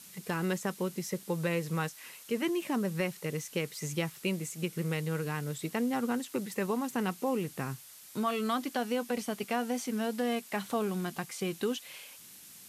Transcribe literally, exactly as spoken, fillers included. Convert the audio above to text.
μέσα από τις εκπομπές μας και δεν είχαμε δεύτερες σκέψεις για αυτήν τη συγκεκριμένη οργάνωση. Ήταν μια οργάνωση που εμπιστευόμασταν απόλυτα. Μόλον ότι τα δύο περιστατικά δεν συνδέονται καθόλου μεταξύ τους.